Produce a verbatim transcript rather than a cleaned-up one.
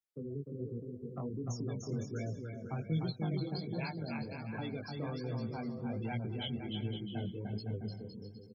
Oh, this is excellent. Uh, can you just kind of give us some background on how you got started and how you the acquisition that you did?